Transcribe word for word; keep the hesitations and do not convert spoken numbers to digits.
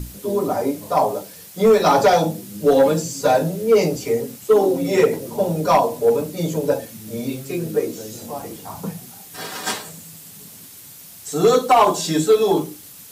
都来到了，因为哪在我们神面前昼夜控告我们弟兄的已经被摔下来，直到启示录